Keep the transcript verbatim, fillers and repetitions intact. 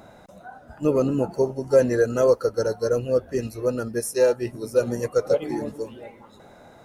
Nubona umukobwa uganira nawe akagaragara nk'uwapenze ubona mbese yabihiwe uzamenye ko atakwiyumvamo.